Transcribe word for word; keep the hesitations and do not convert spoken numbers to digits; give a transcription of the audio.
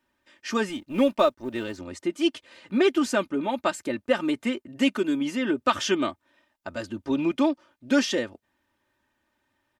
choisie non pas pour des raisons esthétiques, mais tout simplement parce qu'elle permettait d'économiser le parchemin, à base de peau de mouton, de chèvre